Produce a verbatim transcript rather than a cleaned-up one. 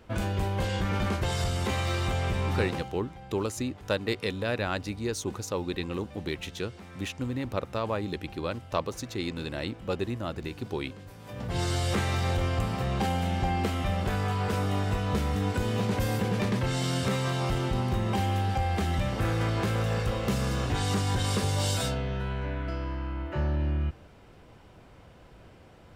കഴിഞ്ഞപ്പോൾ തുളസി തന്റെ എല്ലാ രാജകീയ സുഖസൗകര്യങ്ങളും ഉപേക്ഷിച്ച് വിഷ്ണുവിനെ ഭർത്താവായി ലഭിക്കുവാൻ തപസ് ചെയ്യുന്നതിനായി ബദരീനാഥിലേക്ക് പോയി.